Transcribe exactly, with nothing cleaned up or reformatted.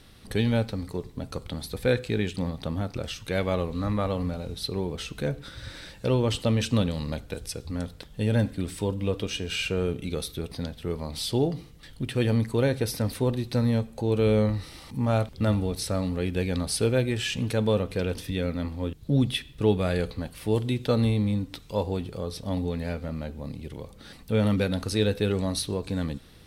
könyvet, amikor megkaptam ezt a felkérést, gondoltam, hát lássuk, elvállalom, nem vállalom el, először olvassuk el. Elolvastam, és nagyon megtetszett, mert egy rendkívül fordulatos és igaz történetről van szó. Úgyhogy amikor elkezdtem fordítani, akkor uh, már nem volt számomra idegen a szöveg, és inkább arra kellett figyelnem, hogy úgy próbáljak meg fordítani, mint ahogy az angol nyelven meg van írva. Olyan embernek az életéről van szó, aki nem egy